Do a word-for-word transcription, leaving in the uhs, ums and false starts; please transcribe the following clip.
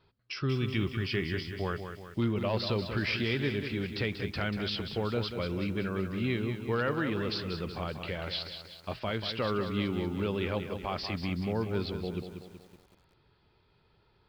Truly do appreciate your support. We would also appreciate it if you would take the time to support us by leaving a review wherever you listen to the podcast. A five-star review will really help the posse be more visible to